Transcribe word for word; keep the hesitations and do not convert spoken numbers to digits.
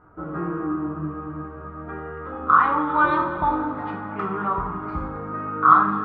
I wanna hold you close. I'm